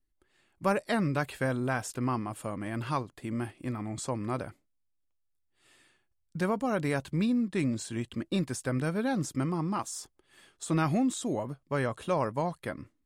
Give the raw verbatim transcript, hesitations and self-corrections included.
Varenda kväll läste mamma för mig en halvtimme innan hon somnade. Det var bara det att min dygnsrytm inte stämde överens med mammas. Så när hon sov var jag klarvaken